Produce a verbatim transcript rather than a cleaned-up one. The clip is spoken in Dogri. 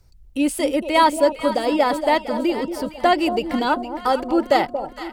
इस इतिहासक खुदाई आस्तै तुं'दी उत्सुकता गी दिक्खना अद्भुत ऐ!